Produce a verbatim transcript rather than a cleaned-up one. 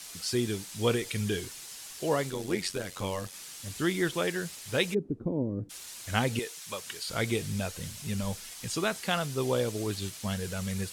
and see to what it can do. Or I can go lease that car, and three years later, they get the car, and I get bogus. I get nothing, you know. And so that's kind of the way I've always explained it. I mean, it's